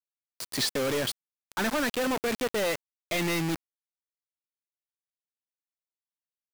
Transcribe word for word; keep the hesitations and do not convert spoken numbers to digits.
της θεωρίας. Αν έχω ένα κέρμα που έρχεται ενενήντα